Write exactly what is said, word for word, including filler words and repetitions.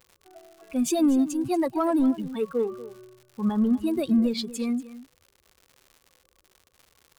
感谢您今天的光临与惠顾，我们明天的营业时间